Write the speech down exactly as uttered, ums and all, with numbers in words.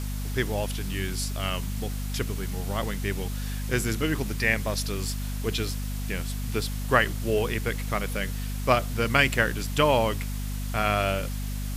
people often use, um, well, typically more right-wing people, is there's a movie called The Dam Busters, which is, you know, this great war epic kind of thing. But the main character's dog, uh,